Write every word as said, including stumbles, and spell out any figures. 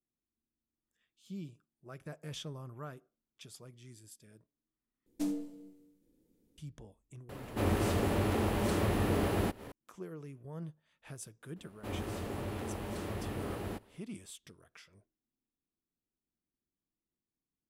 He, like that echelon right, just like Jesus did. People in one direction. Clearly, one has a good direction, one has a terrible, hideous direction.